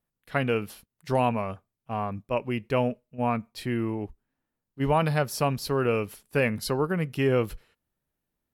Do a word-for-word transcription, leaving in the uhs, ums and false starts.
kind of drama, um, but we don't want to, we want to have some sort of thing. So we're going to give